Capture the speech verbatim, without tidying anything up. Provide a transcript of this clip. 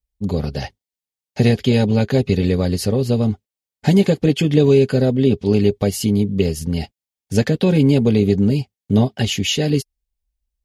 города. Редкие облака переливались розовым, они, как причудливые корабли, плыли по синей бездне, за которой не были видны, но ощущались